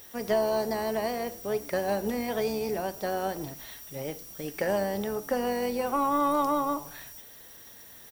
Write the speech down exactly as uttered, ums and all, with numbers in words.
Nous donne les fruits que mûrit l'automne, les fruits que nous cueillerons.